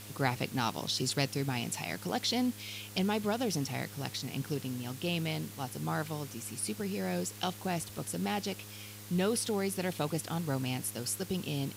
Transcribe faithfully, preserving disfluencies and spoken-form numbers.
graphic novels. She's read through my entire collection and my brother's entire collection, including Neil Gaiman, lots of Marvel, D C superheroes, ElfQuest, books of magic. No stories that are focused on romance, though slipping in